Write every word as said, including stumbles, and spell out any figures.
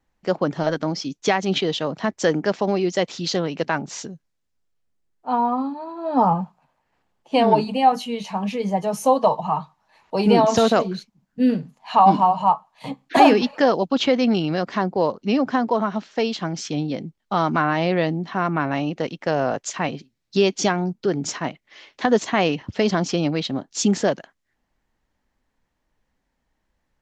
一个混合的东西加进去的时候，它整个风味又再提升了一个档次。哦，天，我嗯一定要去尝试一下，叫 Sodo 哈，我一定嗯要试，Soto。一试。嗯，好，嗯，好，好。还有一个我不确定你有没有看过，你有看过的话，它非常显眼。呃，马来人他马来的一个菜椰浆炖菜，它的菜非常显眼，为什么？青色的。